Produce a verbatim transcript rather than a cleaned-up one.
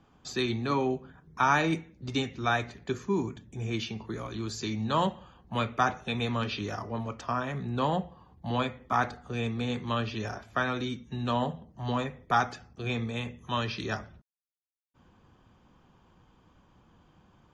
Say no, I didn't like the food in Haitian Creole. You say non, moi pas aimé manger. One more time, non, moi pas aimé manger. Finally, non, moi pas aimé manger.